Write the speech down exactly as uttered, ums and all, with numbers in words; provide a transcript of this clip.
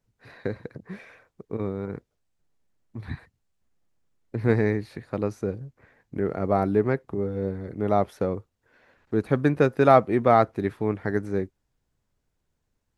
و- ماشي خلاص. نبقى بعلمك ونلعب سوا. بتحب انت تلعب ايه بقى على التليفون، حاجات زي